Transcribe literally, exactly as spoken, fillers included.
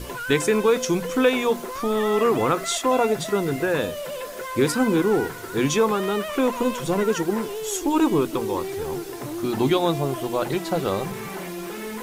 넥센과의 준 플레이오프를 워낙 치열하게 치렀는데 예상외로 엘지와 만난 플레이오프는 두산에게 조금 수월해 보였던 것 같아요. 그 노경원 선수가 일 차전